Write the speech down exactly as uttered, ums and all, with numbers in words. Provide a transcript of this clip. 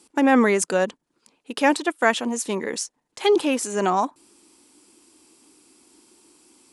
My memory is good. He counted afresh on his fingers. Ten cases in all.